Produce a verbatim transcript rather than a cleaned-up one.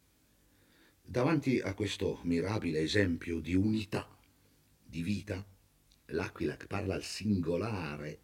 Davanti a questo mirabile esempio di unità di vita, l'aquila che parla al singolare